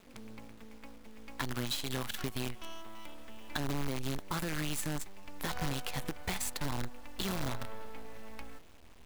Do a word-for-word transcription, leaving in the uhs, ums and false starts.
And when she looked with you, and the million other reasons that make her the best mom, your mom.